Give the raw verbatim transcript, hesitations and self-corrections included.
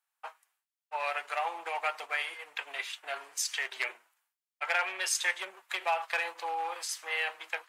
और ग्राउंड होगा Dubai international stadium. अगर हम स्टेडियम की बात करें तो इसमें अभी तक